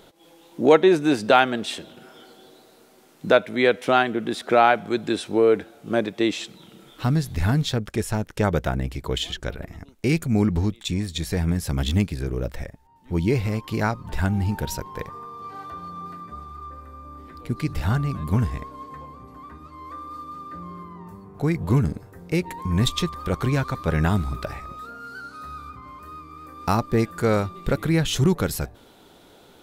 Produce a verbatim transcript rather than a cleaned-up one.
What is this dimension that we are trying to describe with this word meditation? हम इस ध्यान शब्द के साथ क्या बताने की कोशिश कर रहे हैं? एक मूलभूत चीज जिसे हमें समझने की जरूरत है वो ये है कि आप ध्यान नहीं कर सकते, क्योंकि ध्यान एक गुण है। कोई गुण एक निश्चित प्रक्रिया का परिणाम होता है। आप एक प्रक्रिया शुरू कर सकते